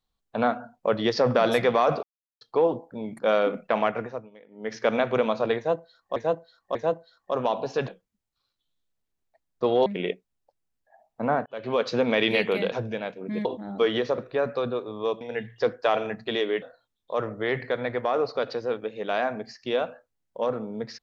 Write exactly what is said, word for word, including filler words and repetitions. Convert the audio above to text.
है ना। और ये सब डालने के बाद उसको टमाटर के साथ मिक्स करना है पूरे मसाले के साथ और साथ और साथ और वापस से, तो वो के लिए है ना, ताकि वो अच्छे से मैरिनेट हो जाए। ढक देना है थोड़ी देर। तो ये सब किया तो जो मिनट तक चार मिनट के लिए वेट, और वेट करने के बाद उसको अच्छे से हिलाया, मिक्स किया और मिक्स